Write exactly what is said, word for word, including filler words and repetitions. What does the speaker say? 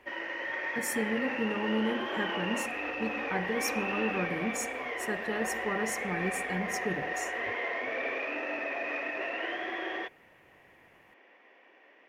A similar phenomenon happens with other small rodents such as forest mice and squirrels.